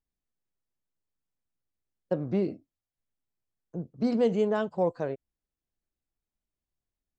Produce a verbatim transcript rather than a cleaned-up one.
Tabii bir bilmediğinden korkar.